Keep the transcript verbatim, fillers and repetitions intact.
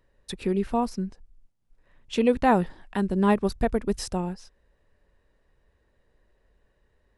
securely fastened. She looked out, and the night was peppered with stars.